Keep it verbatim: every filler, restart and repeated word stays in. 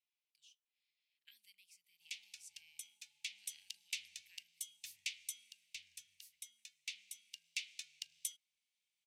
Αν δεν έχεις εταιρεία και είσαι